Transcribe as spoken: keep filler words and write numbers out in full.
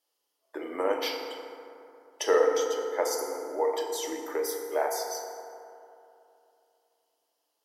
The merchant turned to a customer who wanted three crisp glasses.